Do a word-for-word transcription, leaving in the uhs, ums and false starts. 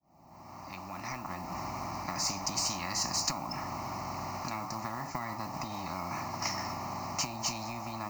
a one hundred uh, C T C S stone. Now to verify that the uh, K G U V